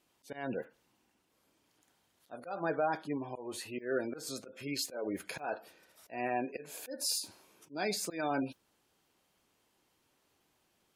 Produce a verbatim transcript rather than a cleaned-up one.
Sander. I've got my vacuum hose here, and this is the piece that we've cut, and it fits nicely on